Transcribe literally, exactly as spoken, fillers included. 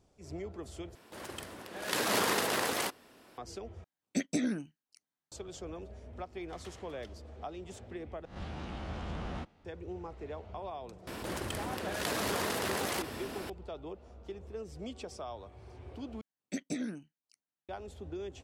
seis mil professores. Ação. Selecionamos para treinar seus colegas. Além disso, prepara um material aula-aula. Cada com um computador que ele transmite essa aula. Tudo isso no estudante.